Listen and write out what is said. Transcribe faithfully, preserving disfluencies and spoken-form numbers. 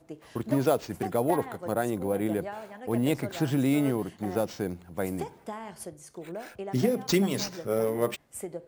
Рутинизации переговоров, как мы ранее говорили, о некой, к сожалению, рутинизации войны. Я оптимист. Вообще.